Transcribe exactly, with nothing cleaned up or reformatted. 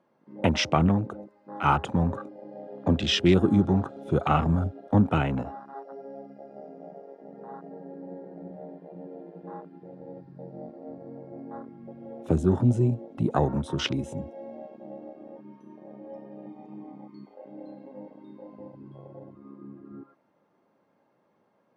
Entspannung, Atmung und die schwere Übung für Arme und Beine. Versuchen Sie, die Augen zu schließen.